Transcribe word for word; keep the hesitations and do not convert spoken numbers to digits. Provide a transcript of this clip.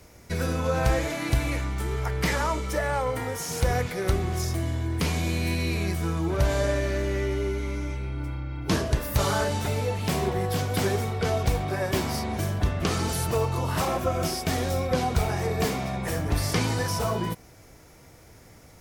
Still